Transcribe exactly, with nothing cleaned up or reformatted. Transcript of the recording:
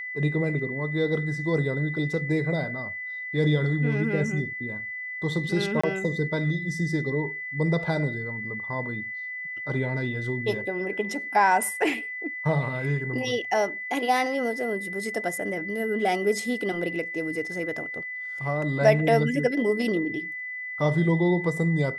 Recommend करूंगा कि अगर किसी को हरियाणवी कल्चर देखना है ना, कि हरियाणवी मूवी हम्म कैसी हम्म होती है, तो सबसे हम्म स्टार्ट हम्म सबसे पहली इसी से करो। बंदा फैन हो जाएगा, मतलब हाँ भाई हरियाणा ही है जो भी है। एक नंबर के झकास। हाँ हाँ एक नंबर। नहीं, अ, हरियाणवी मुझे मुझे मुझे तो पसंद है, लैंग्वेज ही एक नंबर की लगती है मुझे तो, सही बताऊँ तो। हाँ बट लैंग्वेज मुझे जैसे कभी मूवी नहीं मिली। काफी लोगों को पसंद नहीं आती